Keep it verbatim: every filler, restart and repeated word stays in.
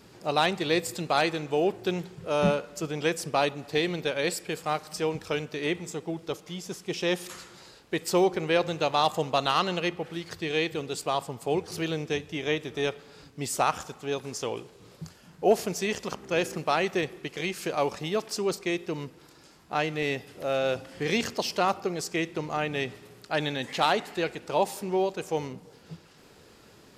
Allein die letzten beiden Voten äh, zu den letzten beiden Themen der S P-Fraktion könnte ebenso gut auf dieses Geschäft bezogen werden. Da war von Bananenrepublik die Rede und es war vom Volkswillen die Rede, der missachtet werden soll. Offensichtlich treffen beide Begriffe auch hierzu. Es geht um eine äh, Berichterstattung, es geht um eine, einen Entscheid, der getroffen wurde vom